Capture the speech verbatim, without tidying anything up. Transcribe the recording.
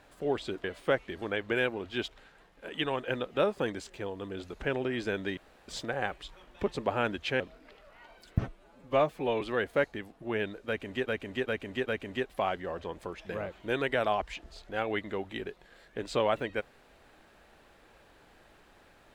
force it effective when they've been able to just, you know, and, and the other thing that's killing them is the penalties and the snaps puts them behind the chain. Buffalo is very effective when they can get, they can get, they can get, they can get five yards on first down. Right. Then they got options. Now we can go get it. And so I think that